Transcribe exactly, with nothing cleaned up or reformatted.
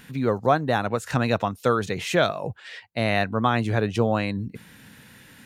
give you a rundown of what's coming up on Thursday's show and remind you how to join